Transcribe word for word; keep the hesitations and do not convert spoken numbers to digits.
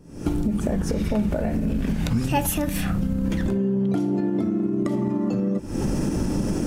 Um saxofone para mim. Saxofone.